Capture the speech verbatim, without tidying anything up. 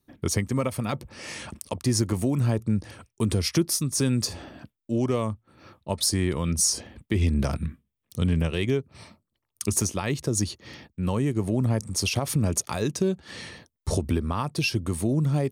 Das hängt immer davon ab, ob diese Gewohnheiten unterstützend sind oder ob sie uns behindern. Und in der Regel ist es leichter, sich neue Gewohnheiten zu schaffen, als alte, problematische Gewohnheiten